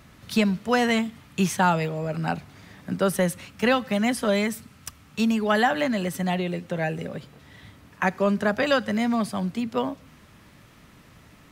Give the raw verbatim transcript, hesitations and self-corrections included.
quien puede y sabe gobernar. Entonces, creo que en eso es inigualable en el escenario electoral de hoy. A contrapelo tenemos a un tipo